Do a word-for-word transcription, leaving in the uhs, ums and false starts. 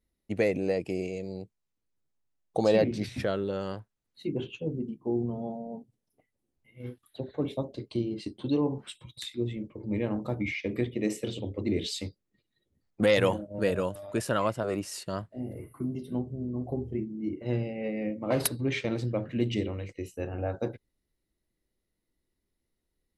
di pelle che mh, come Sì, reagisce al... sì, perciò vi dico uno. eh, Purtroppo il fatto è che se tu te lo spruzzi così in profumeria non capisci, anche perché i tester sono un po' diversi. Vero, vero, questa è una cosa verissima. Eh, eh, quindi tu non, non comprendi. Eh, magari questo Blue Chanel sembra più leggero nel tester, nella realtà è più